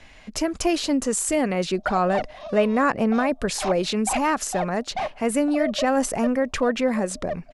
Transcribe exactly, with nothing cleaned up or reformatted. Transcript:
Temptation to sin, as you call it, lay not in my persuasions half so much as in your jealous anger toward your husband.